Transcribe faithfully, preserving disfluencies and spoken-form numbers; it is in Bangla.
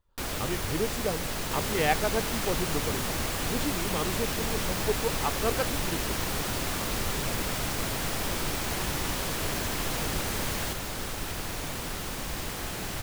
আমি ভেবেছিলাম আপনি একা থাকতেই পছন্দ করেন। বুঝিনি মানুষের সঙ্গে সম্পর্ক আপনার কাছে গুরুত্বপূর্ণ।